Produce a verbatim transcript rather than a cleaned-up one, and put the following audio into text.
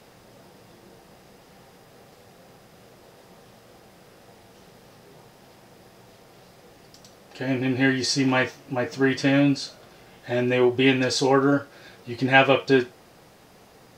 Okay, and then here you see my my three tunes, and they will be in this order. You can have up to